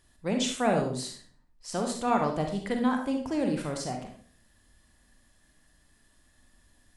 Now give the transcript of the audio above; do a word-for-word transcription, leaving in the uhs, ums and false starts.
Wrench froze, so startled that he could not think clearly for a second.